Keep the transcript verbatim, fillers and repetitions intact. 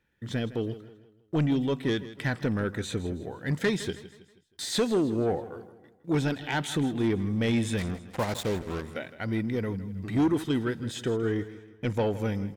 For example, when you look at Captain America Civil War, and face it, Civil War was an absolutely amazing crossover event. I mean, you know, beautifully written story involving